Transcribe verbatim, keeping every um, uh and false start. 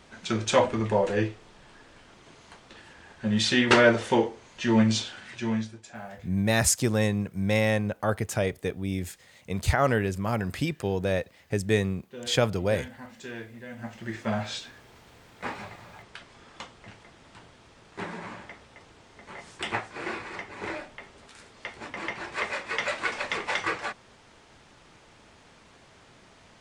to the top of the body, and you see where the foot joins joins the tag. Masculine man archetype that we've encountered as modern people that has been the, shoved away. You don't have to, you don't have to be fast.